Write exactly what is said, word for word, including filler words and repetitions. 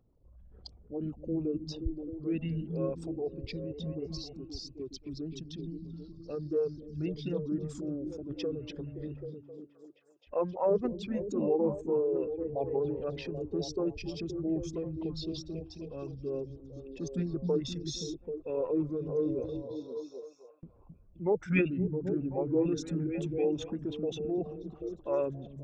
what do you call it, ready uh, for the opportunity that's that's that's presented to me, and um, mentally I'm ready for for the challenge coming in. Um, I haven't tweaked a lot of uh, my bowling action at this stage. It's just more staying consistent and um, just doing the basics uh, over and over. Not really, not really. My goal is to, to bowl as quick as possible. Um,